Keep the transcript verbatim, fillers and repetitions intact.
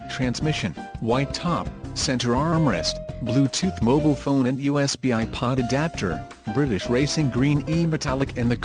transmission, white top, center armrest, Bluetooth mobile phone and U S B iPod adapter, British Racing green e-metallic, and the